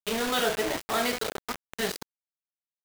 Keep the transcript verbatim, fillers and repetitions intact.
il numero telefonico